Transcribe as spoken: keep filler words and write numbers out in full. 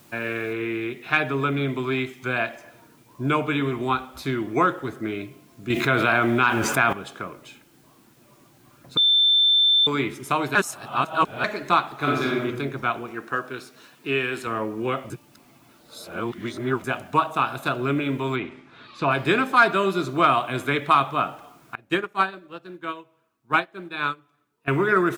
I had the limiting belief that nobody would want to work with me because I am not an established coach. So beliefs, it's always that second thought that comes in when you think about what your purpose is or what. So that but thought, that's that limiting belief. So identify those as well as they pop up. Identify them, let them go, write them down, and we're going to